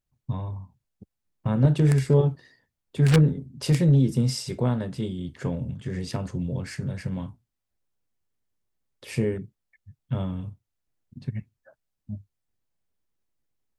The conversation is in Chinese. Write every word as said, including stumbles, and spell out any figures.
哦。啊，那就是说，就是说你其实你已经习惯了这一种就是相处模式了，是吗？是，嗯，就是。